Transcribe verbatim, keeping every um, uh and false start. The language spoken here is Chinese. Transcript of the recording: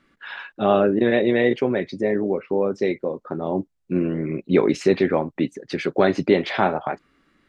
呃，因为因为中美之间，如果说这个可能，嗯，有一些这种比较，就是关系变差的话，